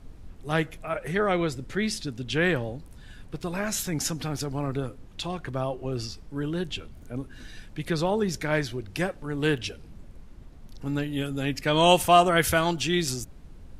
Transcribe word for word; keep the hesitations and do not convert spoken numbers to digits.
like uh, here I was the priest at the jail, but the last thing sometimes I wanted to talk about was religion, and because all these guys would get religion when they, you know, they'd come, oh, Father, I found Jesus.